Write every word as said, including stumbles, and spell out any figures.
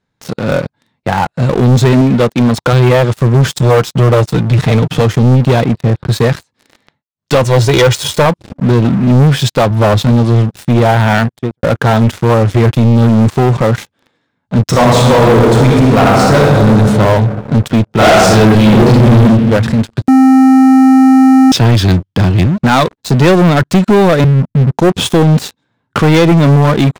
uh, ja, uh, onzin dat iemands carrière verwoest wordt doordat diegene op social media iets heeft gezegd. Dat was de eerste stap. De nieuwste stap was, en dat was via haar Twitter-account voor veertien miljoen volgers, een transfobe tweet plaatste. In ieder geval een tweet plaatste die werd geïnterpreteerd. Zei ze daarin? Nou, ze deelde een artikel waarin de kop stond: Creating a more equal